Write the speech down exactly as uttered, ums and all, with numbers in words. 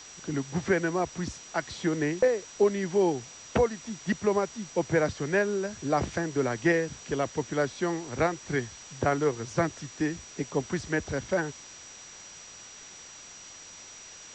que le gouvernement puisse actionner et au niveau politique, diplomatique, opérationnel, la fin de la guerre, que la population rentre dans leurs entités et qu'on puisse mettre fin